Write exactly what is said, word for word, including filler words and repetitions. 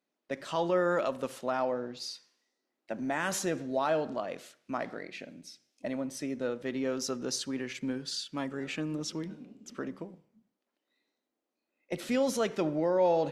the color of the flowers, the massive wildlife migrations. Anyone see the videos of the Swedish moose migration this week? It's pretty cool. It feels like the world